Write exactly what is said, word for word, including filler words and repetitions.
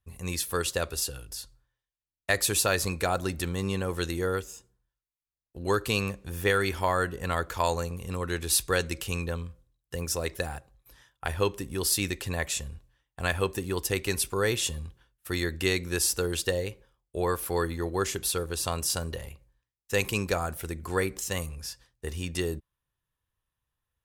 in these first episodes. Exercising godly dominion over the earth, working very hard in our calling in order to spread the kingdom, things like that. I hope that you'll see the connection, and I hope that you'll take inspiration for your gig this Thursday or for your worship service on Sunday, thanking God for the great things that He did.